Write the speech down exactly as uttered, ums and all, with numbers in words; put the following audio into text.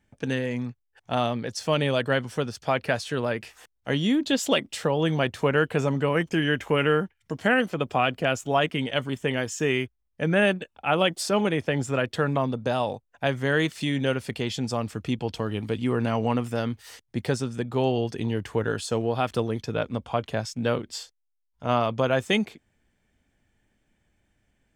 happening. Um, it's funny, like right before this podcast, you're like, are you just like trolling my Twitter? Because I'm going through your Twitter, preparing for the podcast, liking everything I see. And then I liked so many things that I turned on the bell. I have very few notifications on for people, Torgen, but you are now one of them because of the gold in your Twitter. So we'll have to link to that in the podcast notes. Uh, but I think